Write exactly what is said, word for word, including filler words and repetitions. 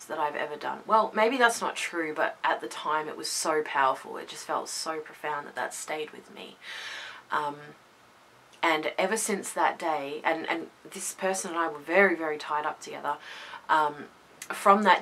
that I've ever done. Well, maybe that's not true, but at the time it was so powerful. It just felt so profound that that stayed with me. Um, and ever since that day, and, and this person and I were very, very tied up together, um, from that